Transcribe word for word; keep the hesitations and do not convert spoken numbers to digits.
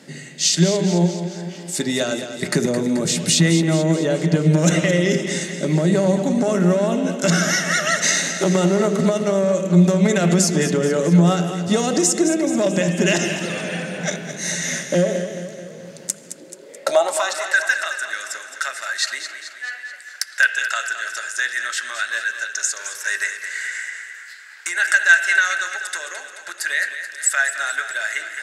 שלמה פריאל כדום מש בשיינו יגדם מוהי מויוק מורון man och man och de mina bussvedor jag man ja det skulle nog vara bättre man har faktiskt ترتقات اليوم خاف عشلي ترتقات اليوم زي لو شو ما على ترتسو سيده إنا قد أتينا هذا بقطورو بطرين فايتنا على إبراهيم